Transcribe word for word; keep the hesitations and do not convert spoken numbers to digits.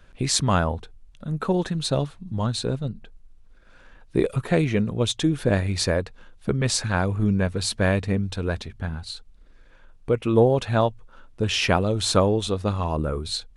He smiled, and called himself my servant. The occasion was too fair, he said, for Miss Howe, who never spared him, to let it pass. But Lord help the shallow souls of the Harlowes!